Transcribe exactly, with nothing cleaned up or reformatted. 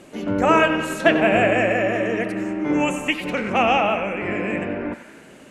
Die ganze Welt muss sich tragen.